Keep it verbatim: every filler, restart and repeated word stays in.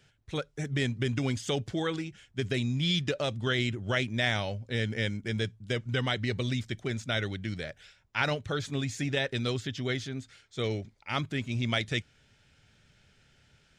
pl- been been doing so poorly that they need to upgrade right now, and and and that, that there might be a belief that Quinn Snyder would do that. I don't personally see that in those situations, so I'm thinking he might take.